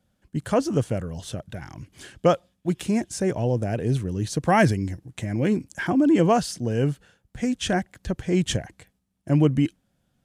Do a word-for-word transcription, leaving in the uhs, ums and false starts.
because of the federal shutdown. But we can't say all of that is really surprising, can we? How many of us live paycheck to paycheck and would be